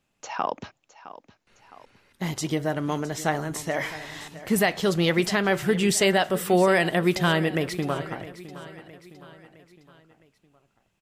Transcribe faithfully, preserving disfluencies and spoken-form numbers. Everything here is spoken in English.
to help, to help, to help. I had to give that a moment of silence there, because that kills me every time I've heard you say that before, and every time it makes me want to cry.